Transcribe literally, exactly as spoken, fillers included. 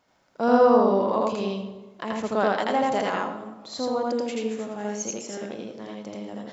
Oh, okay. I forgot. I left that out. So one, two, three, four, five, six, seven, eight, nine, ten, eleven.